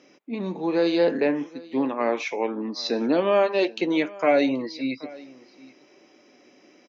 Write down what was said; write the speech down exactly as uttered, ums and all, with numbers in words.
Ineggura-a llan teddun ɣer ccɣel-nsen, lameɛna akken yeqqar yinzi iteddu.